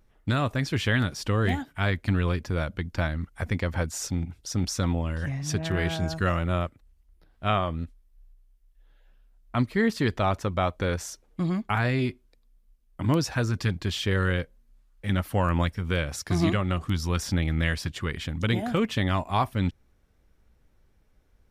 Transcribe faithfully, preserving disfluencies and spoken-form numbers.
No, thanks for sharing that story. Yeah. I can relate to that big time. I think I've had some some similar yeah. situations growing up. Um, I'm curious your thoughts about this. Mm-hmm. I, I'm always hesitant to share it in a forum like this because mm-hmm. you don't know who's listening in their situation. But in yeah. coaching, I'll often